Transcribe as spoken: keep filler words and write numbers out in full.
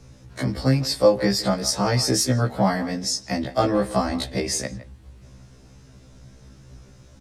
Complaints focused on his high system requirements and unrefined pacing.